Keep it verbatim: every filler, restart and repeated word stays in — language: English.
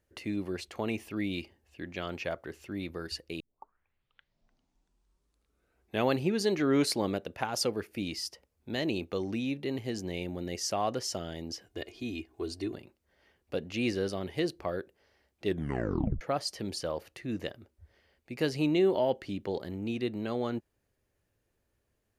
two, verse twenty-three through John chapter three, verse eight. Now when he was in Jerusalem at the Passover feast, many believed in his name when they saw the signs that he was doing. But Jesus, on his part, did not trust himself to them, because he knew all people and needed no one